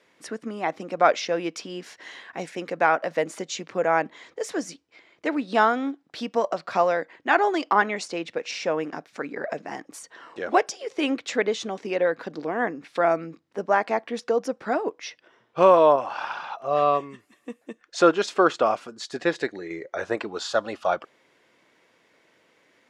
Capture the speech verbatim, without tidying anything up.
with me. I think about Show Ya Teeth. I think about events that you put on. This was, there were young people of color, not only on your stage, but showing up for your events. Yeah. What do you think traditional theater could learn from the Black Actors Guild's approach? Oh, um, so just first off, statistically, I think it was seventy-five percent